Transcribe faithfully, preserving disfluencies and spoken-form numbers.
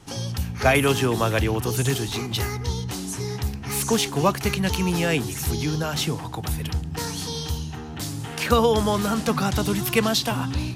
街路樹を曲がり訪れる神社。少し怖く的な君に会いに不由な足を運ばせる。今日もなんとかたどり着けました。